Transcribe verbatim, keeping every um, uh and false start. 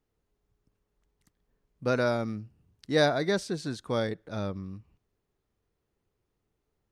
But um, yeah, I guess this is quite um